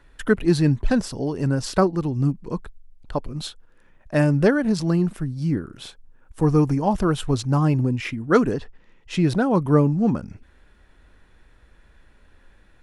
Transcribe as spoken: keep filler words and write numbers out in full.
Script is in pencil in a stout little notebook, tuppence, and there it has lain for years, for though the authoress was nine when she wrote it, she is now a grown woman.